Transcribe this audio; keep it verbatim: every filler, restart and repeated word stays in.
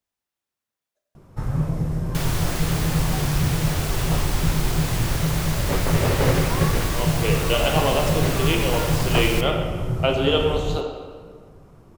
Okay, dann einfach mal ganz kurz die Regeln aufzulegen, ne? Also jeder von uns